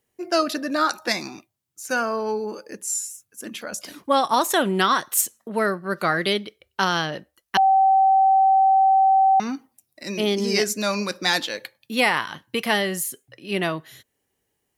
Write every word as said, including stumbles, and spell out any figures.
though to the knot thing. So it's it's interesting. Well, also knots were regarded uh and in, he is known with magic. Yeah, because, you know,